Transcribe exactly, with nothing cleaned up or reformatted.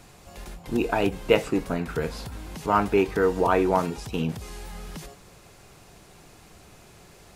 We I definitely playing Chris. Ron Baker, why are you on this team?